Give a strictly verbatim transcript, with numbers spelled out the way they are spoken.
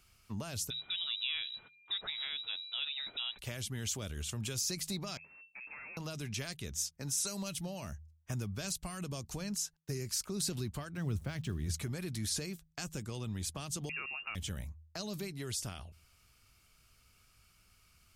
less than cashmere sweaters from just sixty bucks, leather jackets, and so much more. And the best part about Quince, they exclusively partner with factories committed to safe, ethical, and responsible manufacturing. Elevate your style